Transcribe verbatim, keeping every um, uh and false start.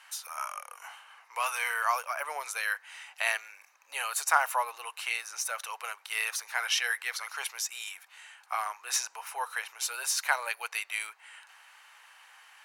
uh, mother, all, everyone's there, and you know, it's a time for all the little kids and stuff to open up gifts and kind of share gifts on Christmas Eve. Um, this is before Christmas, so this is kind of like what they do.